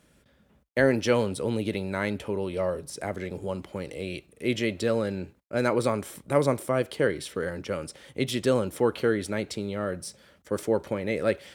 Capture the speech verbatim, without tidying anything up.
Aaron Jones only getting nine total yards, averaging one point eight. A J Dillon, and that was on that was on five carries for Aaron Jones. A J Dillon, four carries, nineteen yards for four point eight. Like,